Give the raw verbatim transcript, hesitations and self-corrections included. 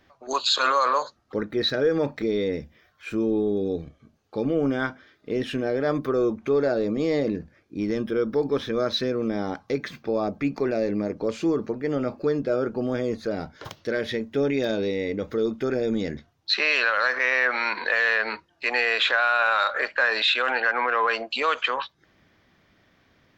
salúdalo. Porque sabemos que su comuna es una gran productora de miel y dentro de poco se va a hacer una expo apícola del Mercosur. ¿Por qué no nos cuenta a ver cómo es esa trayectoria de los productores de miel? Sí, la verdad que eh, tiene ya esta edición, es la número veintiocho.